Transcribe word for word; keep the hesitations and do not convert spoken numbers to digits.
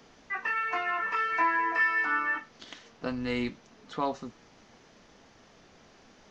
Then the twelfth of